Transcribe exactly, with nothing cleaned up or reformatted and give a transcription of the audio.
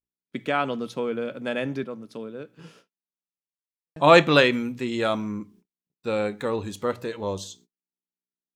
began on the toilet and then ended on the toilet. I blame the um the girl whose birthday it was.